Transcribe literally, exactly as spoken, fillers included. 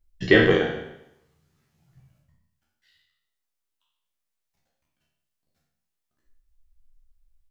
El tiempo ya.